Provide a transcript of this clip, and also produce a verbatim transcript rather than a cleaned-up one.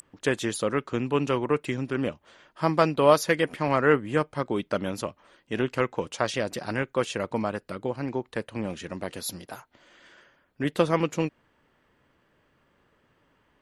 국제 질서를 근본적으로 뒤흔들며 한반도와 세계 평화를 위협하고 있다면서 이를 결코 좌시하지 않을 것이라고 말했다고 한국 대통령실은 밝혔습니다. 리터 사무총